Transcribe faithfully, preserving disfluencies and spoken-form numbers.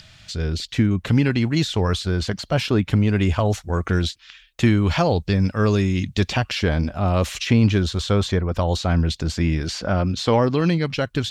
to community resources, especially community health workers, to help in early detection of changes associated with Alzheimer's disease. Um, so our learning objectives